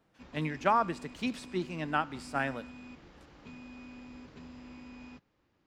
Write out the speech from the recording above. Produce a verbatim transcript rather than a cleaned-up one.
And your job is to keep speaking and not be silent.